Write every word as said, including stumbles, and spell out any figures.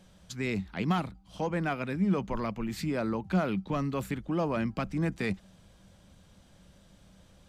de Aimar, joven agredido por la policía local cuando circulaba en patinete.